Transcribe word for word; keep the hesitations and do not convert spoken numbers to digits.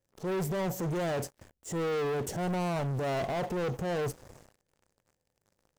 Please don't forget to turn on the upload post